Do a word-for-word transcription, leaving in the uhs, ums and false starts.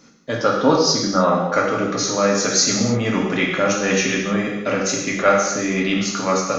Это тот сигнал, который посылается всему миру при каждой очередной ратификации Римского статута.